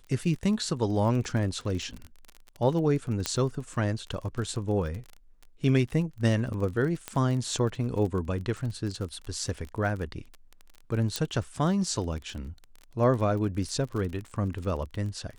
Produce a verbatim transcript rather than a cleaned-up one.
If he thinks of a long translation, all the way from the south of France to Upper Savoy, he may think then of a very fine sorting over by differences of specific gravity. But in such a fine selection, larvae would be separated from developed insects.